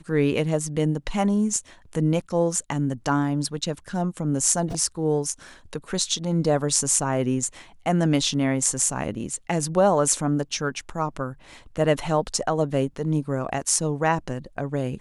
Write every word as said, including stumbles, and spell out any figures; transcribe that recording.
It has been the pennies, the nickels, and the dimes which have come from the Sunday schools, the Christian Endeavor societies, and the missionary societies, as well as from the church proper, that have helped to elevate the Negro at so rapid a rate.